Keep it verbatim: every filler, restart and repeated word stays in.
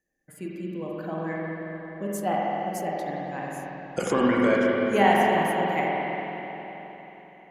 A few people of color. What's that? What's that term, guys? Affirmative action. Yes, yes, okay.